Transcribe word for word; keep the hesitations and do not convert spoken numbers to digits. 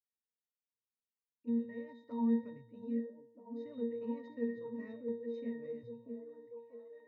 Yn de lêste ein fan it jier sille de earste resultaten te sjen wêze.